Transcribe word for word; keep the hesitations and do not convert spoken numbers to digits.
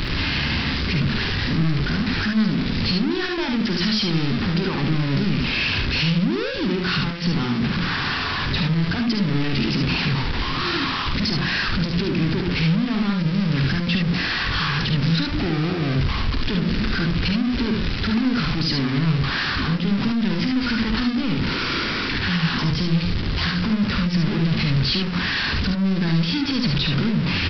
그 개미 한 마리도 사실 보기가 어려운데 개미 내 가을에서 나온다. 정말 깜짝 놀랄 일이네요. 그쵸? 근데 또 유독 뱀이라고 하면 약간 좀, 아, 좀 무섭고, 좀, 그, 뱀도 돈을 갖고 있잖아요. 안 좋은 꿈을 생각하고 한데, 아, 어제 닭꿈을 통해서 올라배웠죠. 동물과의 신체 접촉은